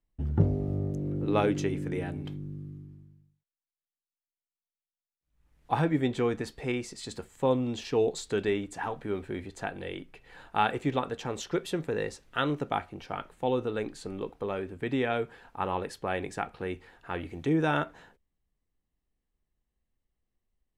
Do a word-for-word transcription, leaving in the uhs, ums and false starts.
Low G for the end. I hope you've enjoyed this piece. It's just a fun, short study to help you improve your technique. Uh, if you'd like the transcription for this and the backing track, follow the links and look below the video, and I'll explain exactly how you can do that.